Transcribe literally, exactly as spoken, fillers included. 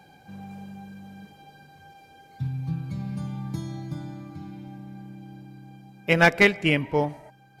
En aquel tiempo,